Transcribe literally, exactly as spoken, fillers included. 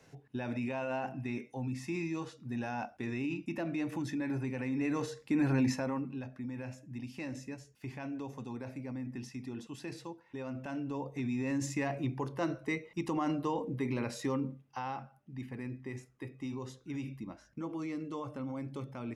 la Brigada de Homicidios de la P D I y también funcionarios de Carabineros, quienes realizaron las primeras diligencias, fijando fotográficamente el sitio del suceso, levantando evidencia importante y tomando declaración a diferentes testigos y víctimas, no pudiendo hasta el momento establecer